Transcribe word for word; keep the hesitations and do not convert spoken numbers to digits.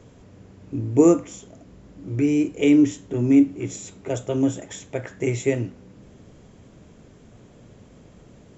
Burt's Bee aims to meet its customers' expectation